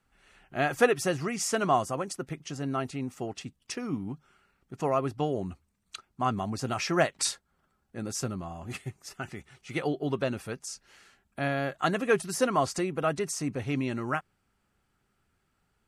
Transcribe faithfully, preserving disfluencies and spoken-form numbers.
Uh, Philip says, Reece Cinemas. I went to the pictures in nineteen forty-two, before I was born. My mum was an usherette in the cinema. Exactly. She get all, all the benefits. Uh, I never go to the cinema, Steve, but I did see Bohemian Rhapsody.